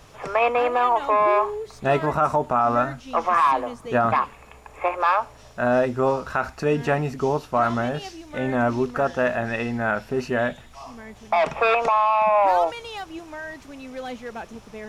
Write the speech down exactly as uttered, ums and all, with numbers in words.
Meenemen of... Uh... Nee, ik wil graag ophalen. Overhalen? Ja. Ja. Zeg maar. Uh, ik wil graag twee Chinese Gold Farmers, één uh, woodcutter en één uh, visser. Uh, twee maal.